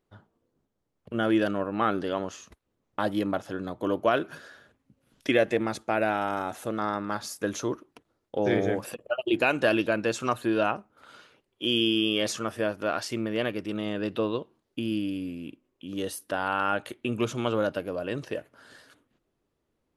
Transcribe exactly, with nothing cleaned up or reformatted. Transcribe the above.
una vida normal, digamos, allí en Barcelona. Con lo cual, tírate más para zona más del sur o Sí, sí. cerca de Alicante. Alicante es una ciudad y es una ciudad así mediana que tiene de todo y, y está incluso más barata que Valencia.